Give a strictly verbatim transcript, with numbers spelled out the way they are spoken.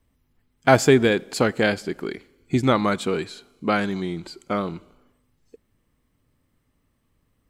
I say that sarcastically. He's not my choice by any means. Um,